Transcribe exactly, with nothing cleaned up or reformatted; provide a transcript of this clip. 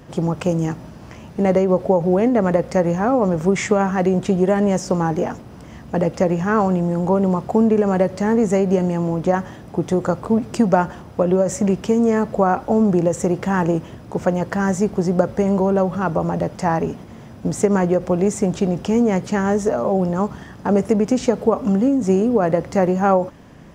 mwa Kenya. Inadaiwa kuwa huenda madaktari hao wamevushwa hadi nchi jirani ya Somalia. Madaktari hao ni miongoni mwa kundi la madaktari zaidi ya mia moja kutoka Cuba waliowasili Kenya kwa ombi la serikali kufanya kazi kuziba pengo la uhaba wa madaktari. Msemaji wa polisi nchini Kenya, Charles Ouno, amethibitisha kuwa mlinzi wa daktari hao